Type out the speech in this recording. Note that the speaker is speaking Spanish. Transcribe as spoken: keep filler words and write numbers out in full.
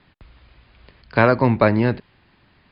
Cada compañía